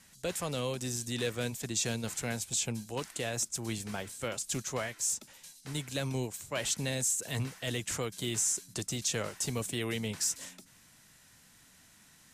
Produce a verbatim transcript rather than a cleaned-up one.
But for now, this is the eleventh edition of Transmission Broadcast with my first two tracks, Nick Glamour Freshness and Electro Kiss The Teacher Timothy remix.